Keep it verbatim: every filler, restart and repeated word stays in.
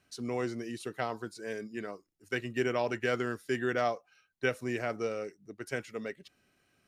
some noise in the Eastern Conference. And, you know, if they can get it all together and figure it out, definitely have the, the potential to make it.